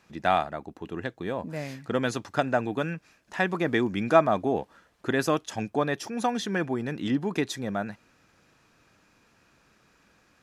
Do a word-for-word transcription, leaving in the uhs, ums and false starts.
이다라고 보도를 했고요. 네. 그러면서 북한 당국은 탈북에 매우 민감하고 그래서 정권에 충성심을 보이는 일부 계층에만